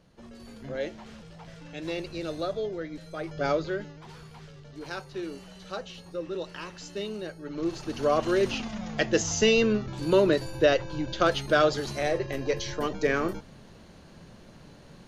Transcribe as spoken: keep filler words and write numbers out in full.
right? And then in a level where you fight Bowser, you have to touch the little axe thing that removes the drawbridge at the same moment that you touch Bowser's head and get shrunk down.